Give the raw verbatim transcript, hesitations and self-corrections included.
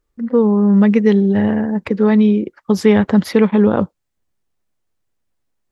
برضه ماجد الكدواني فظيع، تمثيله حلو أوي.